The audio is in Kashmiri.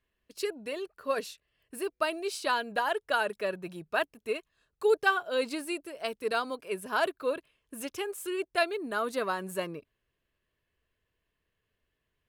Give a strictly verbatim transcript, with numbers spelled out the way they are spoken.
مےٚ چھ دل خۄش ز پننہ شاندار کارکردگی پتہٕ تہ کوتاہ عاجزی تہٕ احترامک اظہار کوٚر زٹھین سۭتۍ تمہ نوجوان زنہ۔